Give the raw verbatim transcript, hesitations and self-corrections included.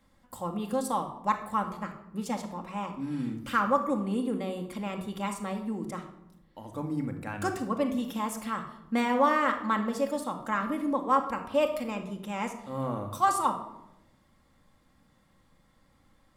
ขอมีข้อสอบวัดความถนัดวิชาเฉพาะแพทย์ถามว่ากลุ่มนี้อยู่ในคะแนน ที แคส ไหมอยู่จ้ะอ๋อก็มีเหมือนกันก็ถือว่าเป็น ที แคส ค่ะแม้ว่ามันไม่ใช่ข้อสอบกลางเพื่อนถึงบอกว่าประเภทคะแนน ที แคส ข้อสอบ